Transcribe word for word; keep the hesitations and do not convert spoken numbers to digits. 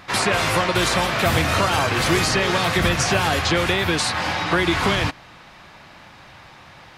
Set in front of this homecoming crowd as we say welcome inside. Joe Davis, Brady Quinn.